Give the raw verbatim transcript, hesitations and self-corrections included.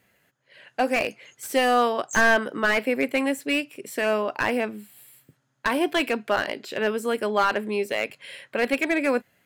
Okay, so um, my favorite thing this week, so I have, I had like a bunch, and it was like a lot of music, but I think I'm going to go with